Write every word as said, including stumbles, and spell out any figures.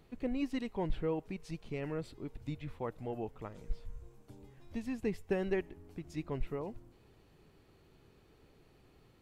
You can easily control P T Z cameras with Digifort mobile client. This is the standard P T Z control.